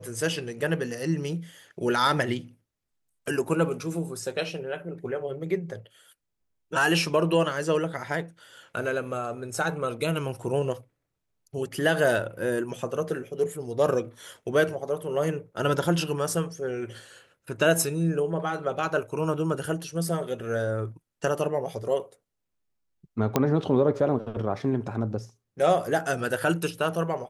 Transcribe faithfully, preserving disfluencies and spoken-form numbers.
تنساش ان الجانب العلمي والعملي اللي كنا بنشوفه في السكاشن هناك من الكليه مهم جدا. معلش برضو انا عايز اقول لك على حاجه. انا لما من ساعه ما رجعنا من كورونا واتلغى آه، المحاضرات، الحضور في المدرج، وبقت محاضرات اونلاين، انا ما دخلتش غير مثلا في ال... في الثلاث سنين اللي هم بعد ما بعد الكورونا دول، ما دخلتش مثلا غير ثلاث اربع محاضرات. ما كناش ندخل ندرج فعلا غير عشان الامتحانات بس. لا لا، ما دخلتش ثلاث اربع